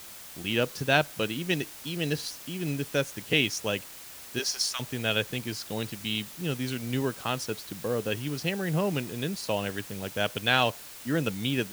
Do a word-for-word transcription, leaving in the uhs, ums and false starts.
lead up to that. But even even if even if that's the case, like this is something that I think is going to be, you know, these are newer concepts to Burrow that he was hammering home and, and install and everything like that. But now you're in the meat of the